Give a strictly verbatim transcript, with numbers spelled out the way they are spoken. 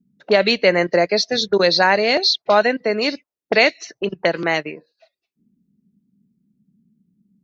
Els que habiten entre aquestes dues àrees poden tenir trets intermedis.